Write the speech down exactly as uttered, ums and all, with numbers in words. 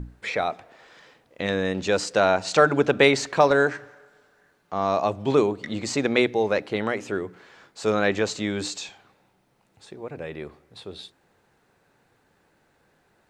shop. And then just uh, started with a base color uh, of blue. You can see the maple that came right through. So then I just used, let's see, what did I do? This was